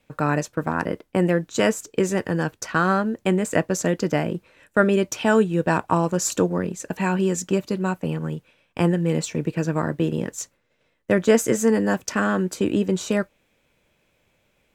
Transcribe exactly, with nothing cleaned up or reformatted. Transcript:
God has provided. And there just isn't enough time in this episode today for me to tell you about all the stories of how He has gifted my family and the ministry because of our obedience. There just isn't enough time to even share